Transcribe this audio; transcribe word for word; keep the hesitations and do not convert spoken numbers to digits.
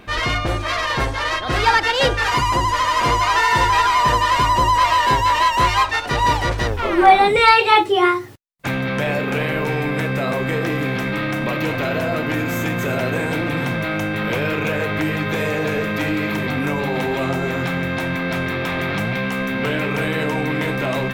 ¡Lo tuyo, Vaquerín! Moronea iratia. Berreun eta hogei, Batiotara bizitzaren errepidetik noa. Berreun eta hogei.